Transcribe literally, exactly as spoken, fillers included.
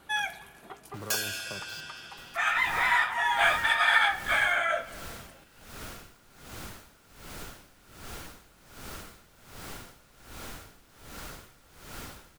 Браво, Старс.